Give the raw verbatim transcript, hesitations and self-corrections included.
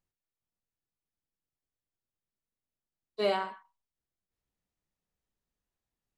对呀。